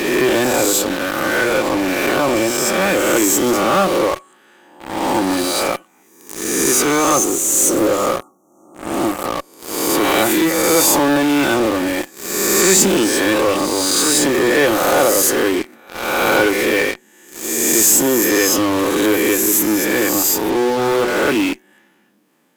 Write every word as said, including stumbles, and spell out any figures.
住んで、その、住んで、まあ、そう、やっぱり、